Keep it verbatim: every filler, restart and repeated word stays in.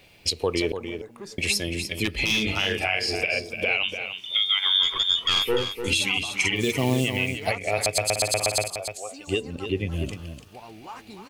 supported it. Interesting. If you're paying higher taxes, that that you should be treated differently. I mean, that's getting getting it.